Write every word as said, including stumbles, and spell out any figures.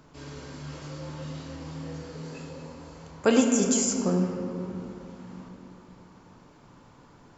политическую